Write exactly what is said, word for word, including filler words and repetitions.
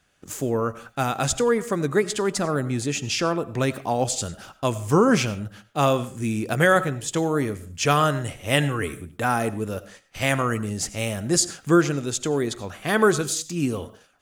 for uh, a story from the great storyteller and musician Charlotte Blake Alston, a version of the American story of John Henry, who died with a hammer in his hand. This version of the story is called Hammers of Steel,